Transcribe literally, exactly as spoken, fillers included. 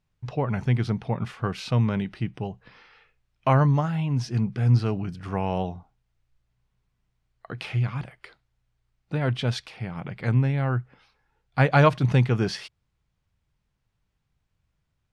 important, I think is important for so many people. Our minds in benzo withdrawal are chaotic. They are just chaotic. And they are, I, I often think of this